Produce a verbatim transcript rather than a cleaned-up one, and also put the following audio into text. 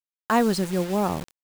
I was of your world.